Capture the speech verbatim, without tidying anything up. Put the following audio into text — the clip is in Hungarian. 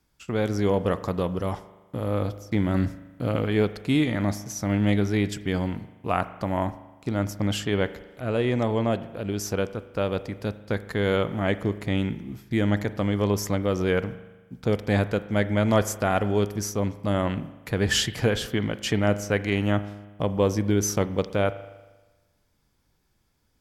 verzió Abracadabra címen jött ki. Én azt hiszem, hogy még az há bé ó-n láttam a kilencvenes évek elején, ahol nagy előszeretettel vetítettek Michael Caine filmeket, ami valószínűleg azért történhetett meg, mert nagy sztár volt, viszont nagyon kevés sikeres filmet csinált szegénye abban az időszakban, tehát